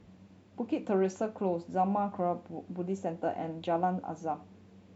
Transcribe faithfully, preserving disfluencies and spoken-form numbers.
Bukit Teresa Close Zurmang Kagyud Buddhist Centre and Jalan Azam